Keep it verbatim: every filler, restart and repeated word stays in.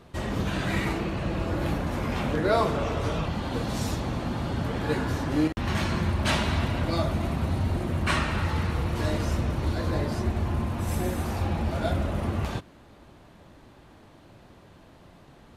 Legal? três, quatro, dez, mais dez, seis,